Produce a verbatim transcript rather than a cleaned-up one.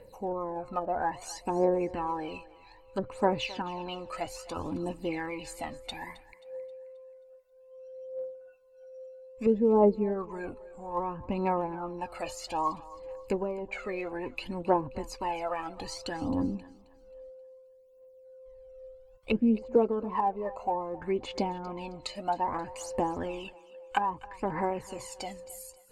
core of Mother Earth's fiery belly, look for a shining crystal in the very center. Visualize your root wrapping around the crystal, the way a tree root can wrap its way around a stone. If you struggle to have your cord reach down into Mother Earth's belly, ask for her assistance.